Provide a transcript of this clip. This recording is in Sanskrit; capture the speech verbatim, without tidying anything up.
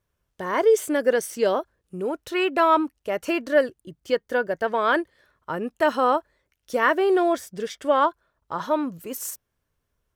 प्यारिस् नगरस्य नोट्रे डाम् केथेड्रल् इत्यत्र गतवान् अन्तः क्यावेर्नोस् दृष्ट्वा अहं विस्मितः।